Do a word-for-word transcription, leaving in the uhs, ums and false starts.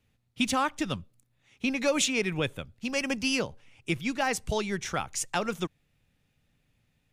He talked to them. He negotiated with them. He made them a deal. If you guys pull your trucks out of the